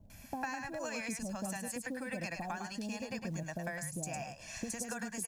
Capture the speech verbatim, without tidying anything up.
five employers who's posted on ZipRecruiter get a quality candidate within the first day. Just go to the